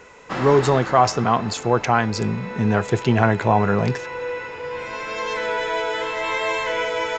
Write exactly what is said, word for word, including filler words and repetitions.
Roads only cross the mountains four times in, in their fifteen hundred kilometer length.